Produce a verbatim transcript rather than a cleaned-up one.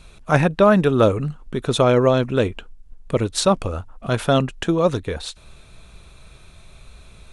I had dined alone because I arrived late, but at supper I found two other guests.